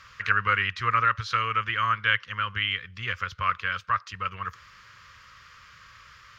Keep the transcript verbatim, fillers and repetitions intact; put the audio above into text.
Thank everybody to another episode of the On Deck M L B D F S podcast, brought to you by the wonderful